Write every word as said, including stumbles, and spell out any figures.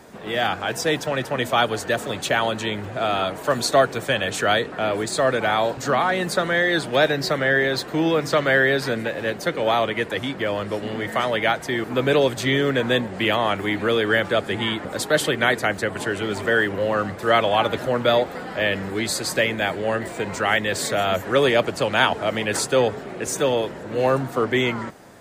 Yeah, I'd say twenty twenty-five was definitely challenging uh, from start to finish, right? Uh, we started out dry in some areas, wet in some areas, cool in some areas, and, and it took a while to get the heat going. But when we finally got to the middle of June and then beyond, we really ramped up the heat, especially nighttime temperatures. It was very warm throughout a lot of the Corn Belt, and we sustained that warmth and dryness uh, really up until now. I mean, it's still it's still warm for being